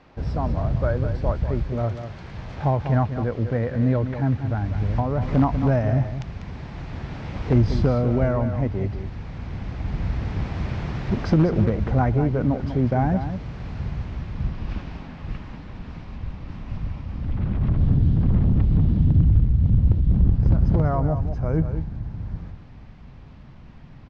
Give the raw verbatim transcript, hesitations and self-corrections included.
The summer, but it looks like people are parking up a little bit and the odd camper van here. I reckon up there is uh, where I'm headed. Looks a little bit claggy, but not too bad. So that's where I'm off to.